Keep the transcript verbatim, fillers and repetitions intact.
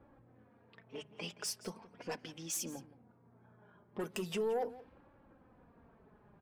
el texto rapidísimo, porque yo